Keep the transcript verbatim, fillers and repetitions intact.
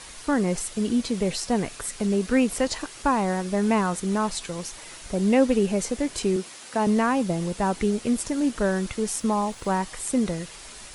furnace in each of their stomachs, and they breathe such hot fire out of their mouths and nostrils that nobody has hitherto gone nigh them without being instantly burned to a small black cinder.